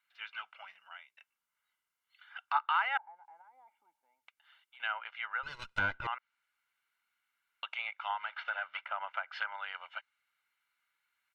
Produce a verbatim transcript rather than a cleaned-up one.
there's no point in writing it. I, I and, and I actually think, you know, if you really look back on looking at comics that have become a facsimile of a